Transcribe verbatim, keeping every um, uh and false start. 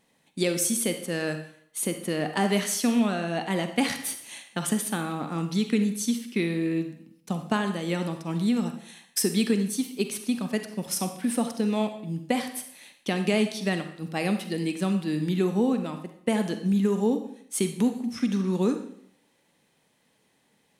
Il y a aussi cette, euh, cette euh, aversion euh, à la perte. Alors ça, c'est un, un biais cognitif que tu en parles d'ailleurs dans ton livre. Ce biais cognitif explique en fait qu'on ressent plus fortement une perte qu'un gain équivalent. Donc par exemple, tu donnes l'exemple de mille euros. Et ben, en fait, perdre mille euros, c'est beaucoup plus douloureux